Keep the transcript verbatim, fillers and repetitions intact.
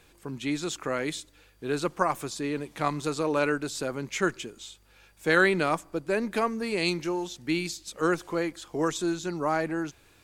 from Jesus Christ. It is a prophecy, and it comes as a letter to seven churches. Fair enough, but then come the angels, beasts, earthquakes, horses, and riders.